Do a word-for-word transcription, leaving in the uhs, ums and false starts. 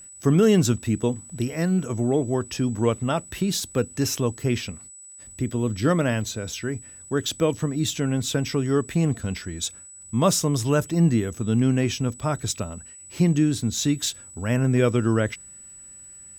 For millions of people, the end of World War Two brought not peace but dislocation. People of German ancestry were expelled from Eastern and Central European countries. Muslims left India for the new nation of Pakistan. Hindus and Sikhs ran in the other direction.